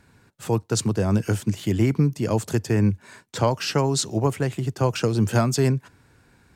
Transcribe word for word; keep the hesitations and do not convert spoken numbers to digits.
folgt das moderne öffentliche Leben, die Auftritte in Talkshows, oberflächliche Talkshows im Fernsehen.